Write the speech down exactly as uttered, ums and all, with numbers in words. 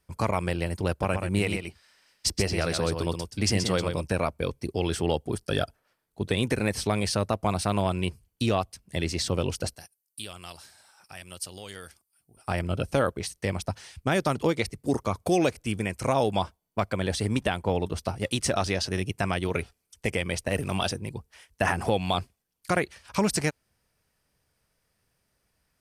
on karamellia, niin tulee parempi, parempi mieli. Spesialisoitunut, lisensoimaton terapeutti Olli Sulopuisto. Ja kuten internet-slangissa on tapana sanoa, niin I A T, eli siis sovellus tästä I A N A L, I am not a lawyer, I am not a therapist teemasta. Mä aiotaan nyt oikeasti purkaa kollektiivinen trauma, vaikka meillä ei ole siihen mitään koulutusta. Ja itse asiassa tietenkin tämä juuri tekee meistä erinomaiset niin kuin tähän hommaan. Kari, haluaisitko kertoa?